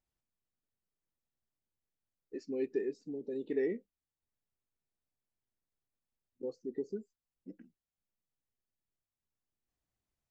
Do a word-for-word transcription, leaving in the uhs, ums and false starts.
اسمه ايه ت- اسمه تاني كده ايه؟ بوستلي كيسز.